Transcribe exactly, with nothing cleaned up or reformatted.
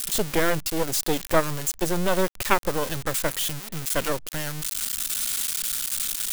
which a guarantee of the state governments is another capital imperfection in federal plans.